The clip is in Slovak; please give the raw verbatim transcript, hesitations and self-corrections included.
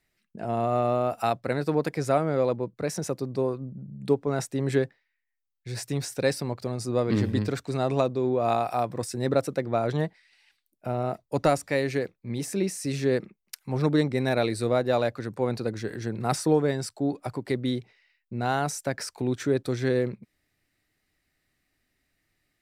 Uh, a pre mňa to bolo také zaujímavé, lebo presne sa to do, doplňa s tým, že, že s tým stresom, o ktorom sa bavili, mm-hmm. že byť trošku z nadhľadu a, a proste nebrať sa tak vážne. Uh, otázka je, že myslíš si, že možno budem generalizovať, ale akože poviem to tak, že, že na Slovensku ako keby nás tak skľučuje to, že